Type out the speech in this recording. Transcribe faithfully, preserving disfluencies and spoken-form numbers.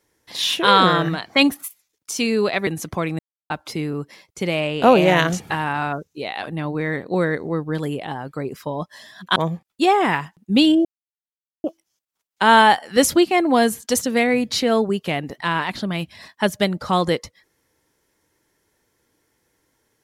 Sure. Um, thanks to everyone supporting up to today. Oh and, yeah. Uh, yeah. No, we're we're we're really uh, grateful. Um, yeah. Me. Uh, this weekend was just a very chill weekend. Uh, actually, my husband called it